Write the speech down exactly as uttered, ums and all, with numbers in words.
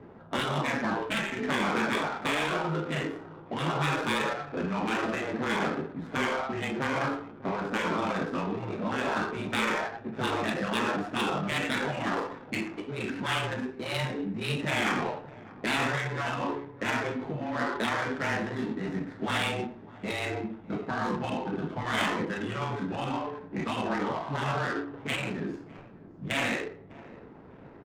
Uno pensando che la realtà è un tempo. Uno pensa che non va bene quello, il fatto di quello, come sta cosa, sono l'unico, è la spinta, il fatto che non è stato, che è stato, it explains in detail. Every note, every chord, every transition is explained in the first book, the tutorial. It's a huge book, it's over a hundred pages. Get it?